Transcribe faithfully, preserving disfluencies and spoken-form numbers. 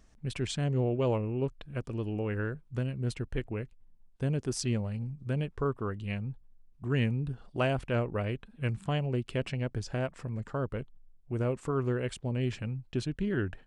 Mister Samuel Weller looked at the little lawyer, then at Mister Pickwick, then at the ceiling, then at Perker again, grinned, laughed outright, and finally catching up his hat from the carpet, without further explanation, disappeared.